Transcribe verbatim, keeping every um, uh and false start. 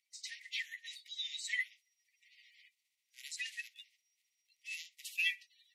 Its temperature is below zero. How does that happen? Well, in fact,